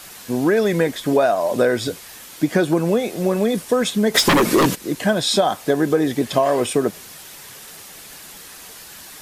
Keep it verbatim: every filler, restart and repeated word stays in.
really mixed well. There's because when we when we first mixed it, it, it, it kind of sucked. Everybody's guitar was sort of